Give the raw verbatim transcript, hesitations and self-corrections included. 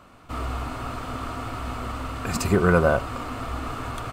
is to get rid of that.